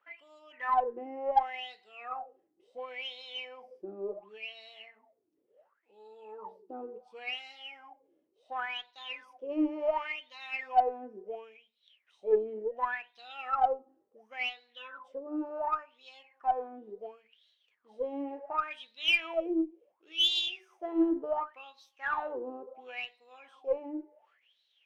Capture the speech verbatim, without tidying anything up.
Choćby i samo powstało piekło się,